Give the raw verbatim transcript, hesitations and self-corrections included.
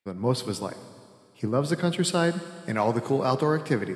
But most of his life, he loves the countryside and all the cool outdoor activities.